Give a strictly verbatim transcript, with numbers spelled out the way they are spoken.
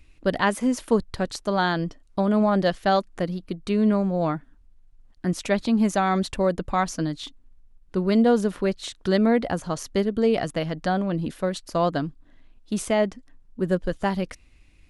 But as his foot touched the land, Onawandah felt that he could do no more, and stretching his arms toward the parsonage, the windows of which glimmered as hospitably as they had done when he first saw them, he said, with a pathetic